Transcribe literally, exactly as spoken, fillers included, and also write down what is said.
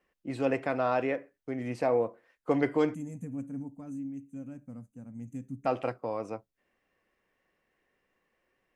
Isole Canarie, quindi diciamo come continente potremmo quasi mettere, però chiaramente è tutt'altra cosa.